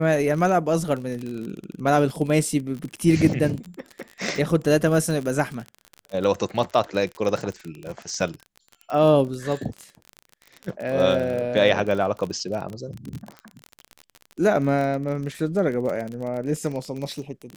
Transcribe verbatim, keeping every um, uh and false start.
يعني الملعب اصغر من الملعب الخماسي بكتير جدا، ياخد ثلاثة مثلا يبقى زحمه. لو تتمطع تلاقي الكرة دخلت في في السله. اه بالظبط. آه... في اي حاجه لها علاقه بالسباحه مثلا؟ لا ما, ما مش للدرجه بقى يعني، ما لسه ما وصلناش للحته دي.